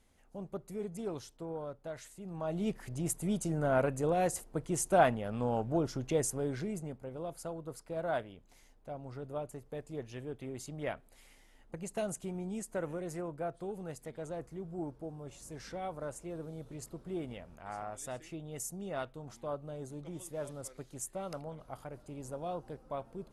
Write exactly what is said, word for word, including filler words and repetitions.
Он подтвердил, что Ташфин Малик действительно родилась в Пакистане, но большую часть своей жизни провела в Саудовской Аравии. Там уже двадцать пять лет живет ее семья. Пакистанский министр выразил готовность оказать любую помощь США в расследовании преступления. А сообщение СМИ о том, что одна из убийц связана с Пакистаном, он охарактеризовал как попытку